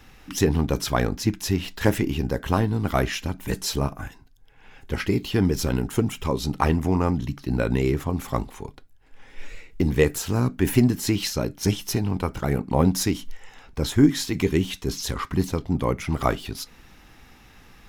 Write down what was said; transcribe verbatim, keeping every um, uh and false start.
achtzehnhundertzweiundsiebzig treffe ich in der kleinen Reichsstadt Wetzlar ein. Das Städtchen mit seinen fünftausend Einwohnern liegt in der Nähe von Frankfurt. In Wetzlar befindet sich seit sechzehnhundertdreiundneunzig das höchste Gericht des zersplitterten Deutschen Reiches.